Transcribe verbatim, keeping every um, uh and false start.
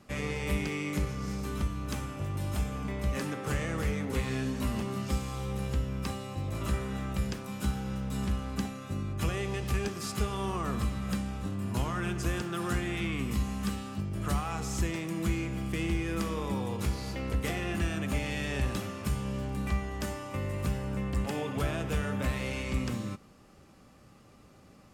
In the prairie winds, clinging to the storm, mornings in the rain, crossing wheat fields again and again, old weather vane.